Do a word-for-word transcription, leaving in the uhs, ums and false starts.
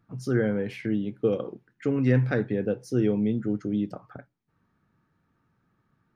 自认为是一个中间派别的自由民主主义党派。